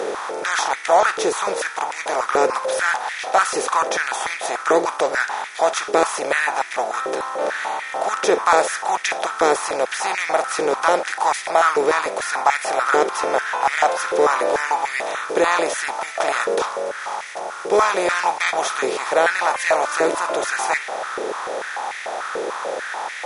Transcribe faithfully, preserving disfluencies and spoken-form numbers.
Došlo proleće, sunce probudilo gladnog psa, pas je skočio na sunce i proguto ga, hoće pas i mene da proguta. Kuče pas, kuči tu pasino, psino mrcino, dam ti kost malu, veliku sam bacila vrapcima, a vrapci pojeli golubovi, preli se i pukli eto. Pojeli onu bebu što ih je hranila, celu celcatu se sve